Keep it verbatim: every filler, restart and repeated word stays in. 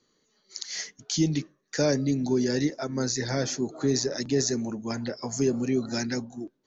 Ikindi kandi ngo yari amaze hafi ukwezi ageze mu Rwanda avuye muri Uganda guhaha.